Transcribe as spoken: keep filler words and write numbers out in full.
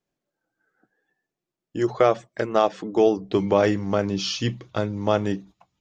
You have enough gold to buy many sheep and many